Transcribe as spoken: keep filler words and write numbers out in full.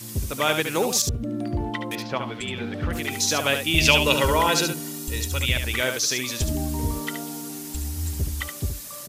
At the moment in North. This time of year that the cricketing summer is on the horizon. There's plenty happening overseas as well.